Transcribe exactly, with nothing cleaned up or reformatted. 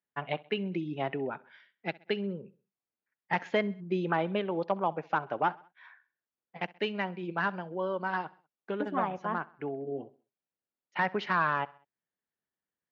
นาง acting ดีไงดูอะ acting accent ดีไหมไม่รู้ต้องลองไปฟัง แต่ว่า acting นางดีมาก นางเวอร์มาก ก็เลูยลองสยเปล่า? มัครดู ใช่ผู้ชาย